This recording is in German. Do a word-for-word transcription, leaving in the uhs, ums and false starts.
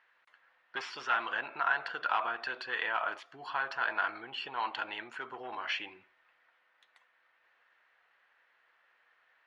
Bis zu seinem Renteneintritt arbeitete er als Buchhalter in einem Münchener Unternehmen für Büromaschinen.